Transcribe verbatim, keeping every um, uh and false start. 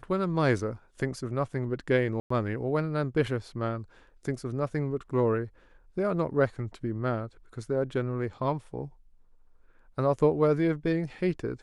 But when a miser thinks of nothing but gain or money, or when an ambitious man thinks of nothing but glory, they are not reckoned to be mad, because they are generally harmful, and are thought worthy of being hated.